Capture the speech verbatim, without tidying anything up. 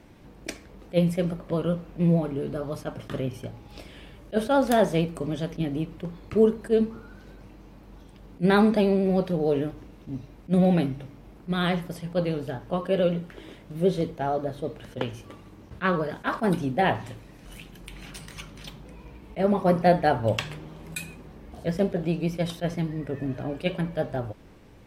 tem sempre que pôr um molho da vossa preferência. Eu só uso azeite, como eu já tinha dito, porque não tenho um outro óleo no momento. Mas vocês podem usar qualquer óleo vegetal da sua preferência. Agora, a quantidade é uma quantidade da avó. Eu sempre digo isso e as pessoas sempre me perguntam o que é a quantidade da avó.